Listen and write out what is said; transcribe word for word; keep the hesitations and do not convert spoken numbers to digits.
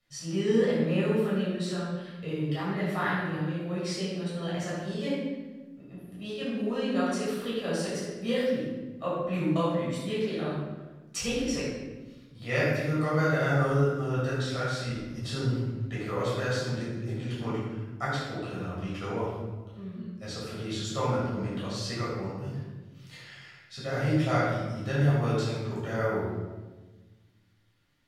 Ledet af mavefornemmelser, øh, gamle erfaringer, vi har med i rygsækken og sådan noget. Altså, vi er ikke vi er ikke modige nok til at frigøre os selv, til virkelig at blive oplyst, virkelig at tænke selv. Ja, det kan godt være, at der er noget, noget af den slags i, i tiden. Det kan også være sådan lidt, en lille smule angstprovokerende at blive klogere. Mm. Altså, fordi så står man på mindre sikker grund. Så der er helt klart, i, i den her måde at tænke på, der er jo